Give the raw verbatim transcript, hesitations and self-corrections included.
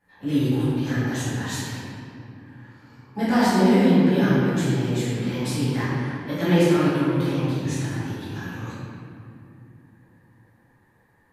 liikutti häntä syvästi. Me pääsimme hyvin pian yksimielisyyteen siitä, että meistä oli tullut henkiystävä.